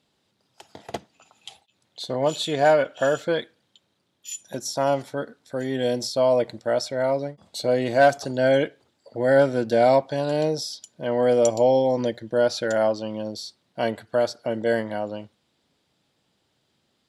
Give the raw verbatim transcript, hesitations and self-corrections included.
So once you have it perfect, it's time for, for you to install the compressor housing. So you have to note where the dowel pin is and where the hole in the compressor housing is, and compress and bearing housing.